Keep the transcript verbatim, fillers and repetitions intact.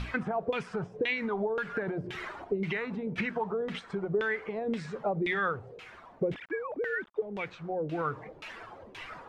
Help us sustain the work that is engaging people groups to the very ends of the earth. But so much more work